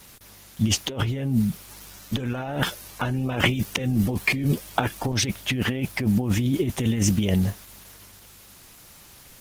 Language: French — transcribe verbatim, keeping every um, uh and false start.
L'historienne de l'art Anne-Marie ten Bokum a conjecturé que Bovie était lesbienne.